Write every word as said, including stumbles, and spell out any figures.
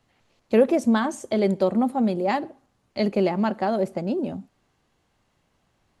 Creo que es más el entorno familiar el que le ha marcado a este niño.